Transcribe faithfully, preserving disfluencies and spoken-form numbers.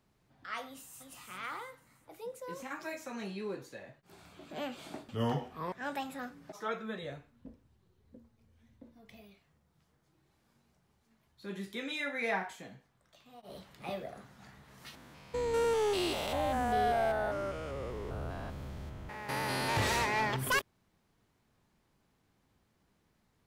Ice have? I think so. It sounds like something you would say. Mm. No. I don't think so. Start the video. Okay. So just give me your reaction. Okay, I will.